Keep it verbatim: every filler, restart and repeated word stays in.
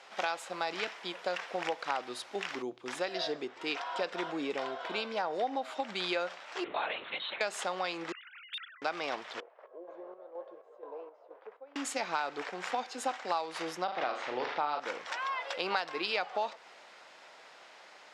Praça Maria Pita, convocados por grupos L G B T que atribuíram o crime à homofobia, embora a investigação ainda em andamento. Houve um minuto de silêncio que foi encerrado com fortes aplausos na praça lotada. Em Madrid, a porta